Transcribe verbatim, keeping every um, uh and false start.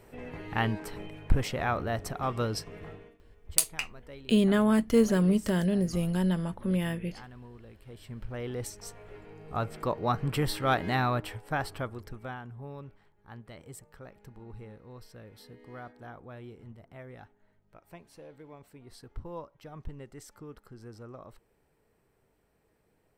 and push it out there to others. Inawateza mitano nzingana makumi abiri. Animal location playlists. I've got one just right now, a tra fast travel to Van Horn, and there is a collectible here also, so grab that while you're in the area. But thanks to everyone for your support. Jump in the Discord because there's a lot of